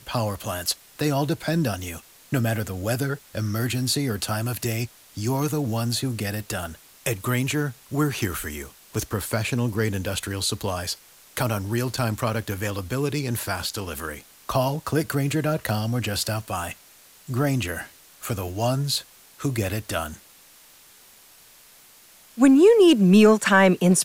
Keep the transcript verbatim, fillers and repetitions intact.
Power plants, they all depend on you. No matter the weather, emergency, or time of day, you're the ones who get it done. At Grainger, we're here for you with professional-grade industrial supplies. Count on real-time product availability and fast delivery. Call, click Grainger dot com, or just stop by. Grainger, for the ones who get it done. When you need mealtime inspiration,